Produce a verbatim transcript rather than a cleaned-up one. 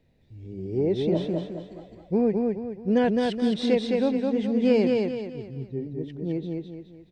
Ui, ui, nados conhecer nomes das mulheres.